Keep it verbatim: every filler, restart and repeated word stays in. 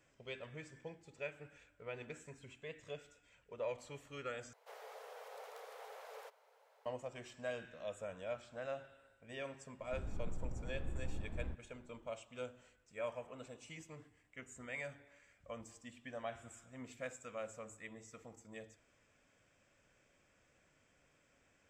probiert am höchsten Punkt zu treffen. Wenn man ein bisschen zu spät trifft oder auch zu früh, dann ist es... Man muss natürlich schnell da sein, ja, schnelle Bewegung zum Ball, sonst funktioniert es nicht. Ihr kennt bestimmt so ein paar Spieler, die auch auf Unterschnitt schießen, gibt es eine Menge und die spielen dann meistens ziemlich feste, weil es sonst eben nicht so funktioniert.